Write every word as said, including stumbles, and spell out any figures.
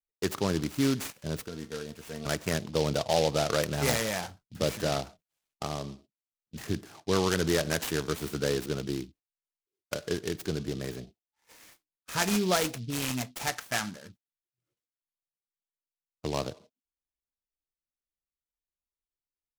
it's going to be huge, and it's going to be very interesting. And I can't go into all of that right now. Yeah, yeah. But sure. uh, um, where we're going to be at next year versus today is going to be, uh, it, it's going to be amazing. How do you like being a tech founder? I love it.